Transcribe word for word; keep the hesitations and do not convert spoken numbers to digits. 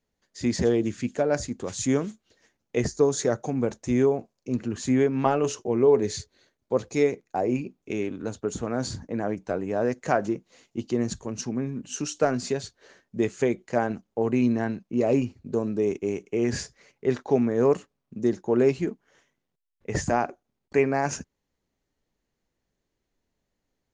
Si se verifica la situación, esto se ha convertido inclusive en malos olores, porque ahí eh, las personas en habitualidad de calle y quienes consumen sustancias defecan, orinan, y ahí donde eh, es el comedor del colegio está tenaz